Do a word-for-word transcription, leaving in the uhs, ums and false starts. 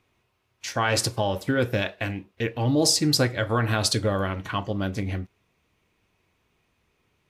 tries to follow through with it. And it almost seems like everyone has to go around complimenting him